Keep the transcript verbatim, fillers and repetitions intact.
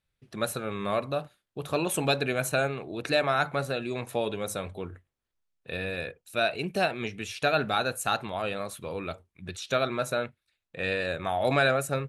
مثلا النهارده وتخلصهم بدري مثلا، وتلاقي معاك مثلا اليوم فاضي مثلا كله. آه، فانت مش بتشتغل بعدد ساعات معين، اقصد اقول لك بتشتغل مثلا آه، مع عملاء مثلا